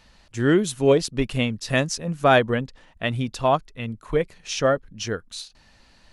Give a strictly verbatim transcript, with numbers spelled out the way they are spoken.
Drew's voice became tense and vibrant, and he talked in quick, sharp jerks.